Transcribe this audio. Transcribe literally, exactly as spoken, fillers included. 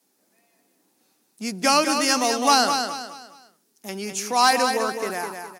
You go to them alone and you try to work it out.